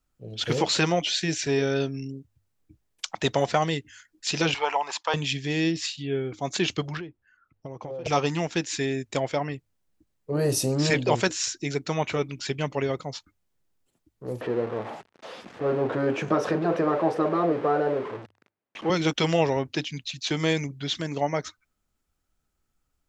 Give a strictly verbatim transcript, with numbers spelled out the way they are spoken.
Parce que Ok. forcément, tu sais, c'est euh, t'es pas enfermé. Si là je veux aller en Espagne, j'y vais. Si, euh, enfin, tu sais, je peux bouger. Alors qu'en fait, Ouais. la Réunion, en fait, c'est t'es enfermé. Oui, c'est une île, C'est, en donc. fait, c'est- exactement, tu vois, donc c'est bien pour les vacances. Ok, d'accord. Ouais, donc euh, tu passerais bien tes vacances là-bas, mais pas à l'année, quoi. Ouais, exactement, genre peut-être une petite semaine ou deux semaines grand max.